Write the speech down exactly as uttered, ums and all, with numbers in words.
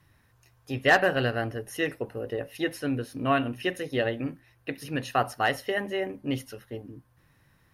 Die werberelevante Zielgruppe der vierzehn- bis neunundvierzigjährigen gibt sich mit Schwarz-Weiß-Fernsehen nicht zufrieden.